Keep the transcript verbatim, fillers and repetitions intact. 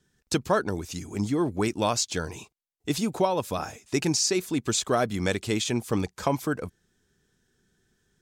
to partner with you in your weight loss journey. If you qualify, they can safely prescribe you medication from the comfort of